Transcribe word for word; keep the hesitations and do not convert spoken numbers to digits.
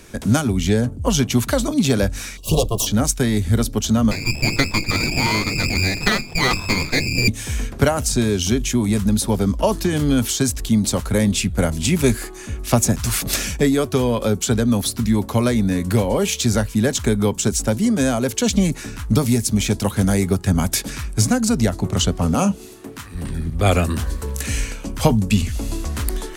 Na luzie o życiu w każdą niedzielę. Chwilę po trzynastej rozpoczynamy pracy, życiu, jednym słowem o tym wszystkim, co kręci prawdziwych facetów. I oto przede mną w studiu kolejny gość. Za chwileczkę go przedstawimy, ale wcześniej dowiedzmy się trochę na jego temat. Znak zodiaku, proszę pana? Baran. Hobby?